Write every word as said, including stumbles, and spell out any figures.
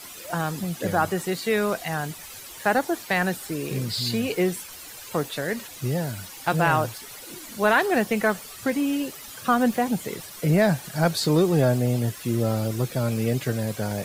um, about this issue. And Fed Up with Fantasy, mm-hmm. she is tortured yeah. about yeah. what I'm going to think are pretty common fantasies. Yeah, absolutely. I mean, if you uh, look on the internet, uh,